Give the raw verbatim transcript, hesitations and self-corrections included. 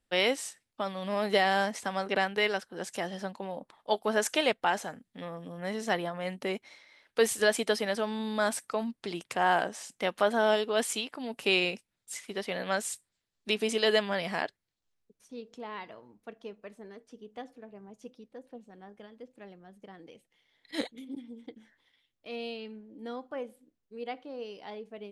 Pues cuando uno ya está más grande, las cosas que hace son como, o cosas que le pasan, no, no necesariamente, pues las situaciones son más complicadas. ¿Te ha pasado algo así, como que situaciones más difíciles de manejar? Sí, claro, porque personas chiquitas, problemas chiquitos, personas grandes, problemas grandes. Em, no, pues mira que a diferencia